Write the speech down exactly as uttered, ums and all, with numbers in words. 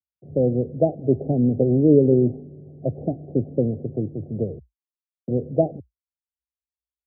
so that that becomes a really attractive thing for people to do. That